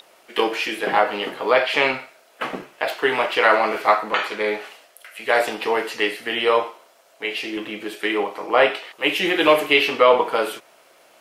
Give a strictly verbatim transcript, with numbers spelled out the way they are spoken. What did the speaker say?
dope shoes to have in your collection. That's pretty much it I wanted to talk about today. If you guys enjoyed today's video, make sure you leave this video with a like. Make sure you hit the notification bell because